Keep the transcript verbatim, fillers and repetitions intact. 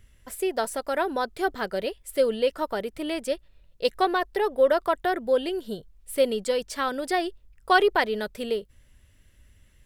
ଅଶି ଦଶକର ମଧ୍ୟଭାଗରେ ସେ ଉଲ୍ଲେଖ କରିଥିଲେ ଯେ ଏକମାତ୍ର ଗୋଡ଼ କଟର ବୋଲିଂ ହିଁ ସେ ନିଜ ଇଚ୍ଛା ଅନୁଯାୟୀ କରିପାରି ନ ଥିଲେ ।